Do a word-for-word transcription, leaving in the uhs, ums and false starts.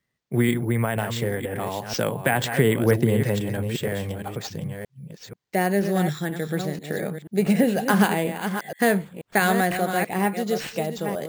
we we might not share it at all. So batch create with the intention of sharing and posting it. That is one hundred percent true, because I have found myself like I have to just schedule it.